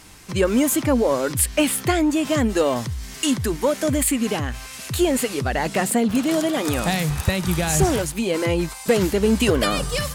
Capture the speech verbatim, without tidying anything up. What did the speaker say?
Video Music Awards están llegando y tu voto decidirá quién se llevará a casa el video del año. Hey, thank you guys. Son los V M A veinte veintiuno.